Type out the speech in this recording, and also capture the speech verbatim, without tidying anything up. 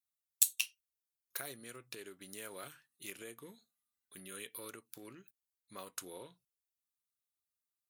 Ka imito tedo binyewa i rego onyo i odo pul ma otwo,